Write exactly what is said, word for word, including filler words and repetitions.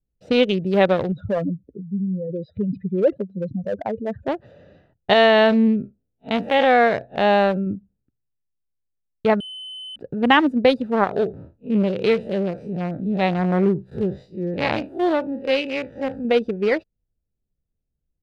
serie, die hebben ons gewoon op die manier dus geïnspireerd, wat we dus net ook uitlegden. Um, en verder, um, ja, we namen het een beetje voor haar op in de eerste, ja, die wij naar Marloes terugsturen. Ja, ik voelde ook meteen eerst een beetje weer.